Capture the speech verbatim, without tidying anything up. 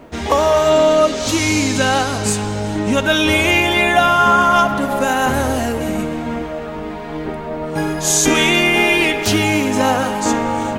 Oh Jesus, you're the lily of the valley. Sweet Jesus,